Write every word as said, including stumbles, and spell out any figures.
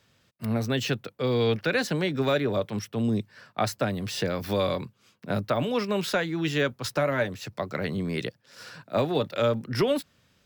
Значит, Тереза Мэй говорила о том, что мы останемся в таможенном союзе, постараемся, по крайней мере. Вот. Джонсон